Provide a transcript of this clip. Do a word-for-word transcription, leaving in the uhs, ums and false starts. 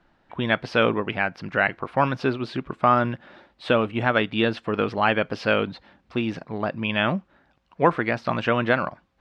Queen episode where we had some drag performances was super fun. So if you have ideas for those live episodes, please let me know, or for guests on the show in general.